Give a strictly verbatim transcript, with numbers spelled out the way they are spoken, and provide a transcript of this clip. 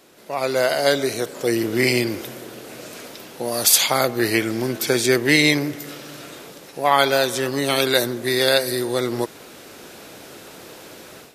وعلى آله الطيبين وأصحابه المنتجبين وعلى جميع الأنبياء والمرسلين.